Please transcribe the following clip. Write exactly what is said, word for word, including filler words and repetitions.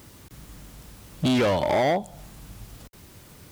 有